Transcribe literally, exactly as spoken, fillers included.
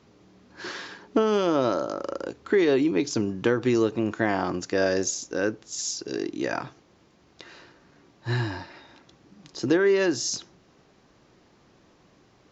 Uh, Creo, you make some derpy looking crowns, guys. That's, uh, yeah. So there he is.